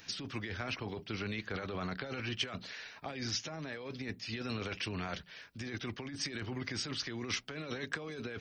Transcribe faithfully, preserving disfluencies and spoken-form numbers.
supruge haškog optuženika Radovana Karadžića, a iz stana je odnijet jedan računar. Direktor policije Republike Srpske Uroš Pena rekao je da je